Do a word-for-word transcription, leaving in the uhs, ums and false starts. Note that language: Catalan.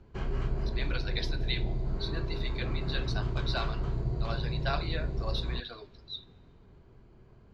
Els membres d'aquesta tribu s'identifiquen mitjançant l'examen de la genitàlia de les femelles adultes.